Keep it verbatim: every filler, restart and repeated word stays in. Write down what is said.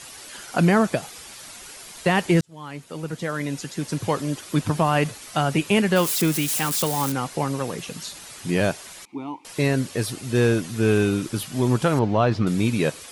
America. That is why the Libertarian Institute's important. We provide uh, the antidote to the Council on uh, Foreign Relations. Yeah. Well, and as the the as when we're talking about lies in the media,